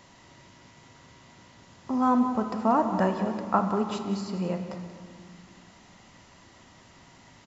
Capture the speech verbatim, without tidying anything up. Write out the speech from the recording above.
лампа два дает обычный свет